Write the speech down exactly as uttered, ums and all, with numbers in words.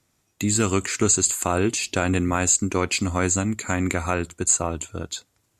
Dieser Rückschluss ist falsch, da in den meisten deutschen Häusern kein Gehalt bezahlt wird.